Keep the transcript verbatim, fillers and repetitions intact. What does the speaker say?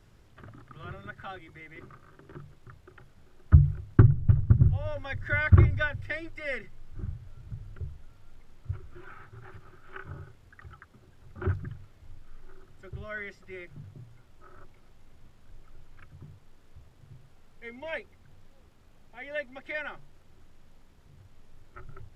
Blood on the coggy, baby. Oh, my Kraken got painted. It's a glorious day. Hey, Mike, how you like McKenna?